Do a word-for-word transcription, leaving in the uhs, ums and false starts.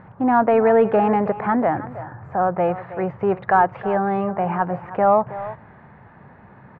you know, they really gain independence. So they've received God's healing, they have a skill